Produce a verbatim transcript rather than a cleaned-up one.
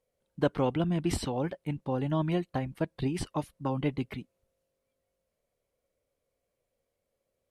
The problem may be solved in polynomial time for trees of bounded degree.